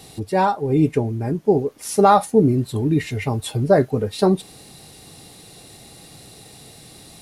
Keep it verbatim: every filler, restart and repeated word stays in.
土家为一种南部斯拉夫民族历史上存在过的乡村。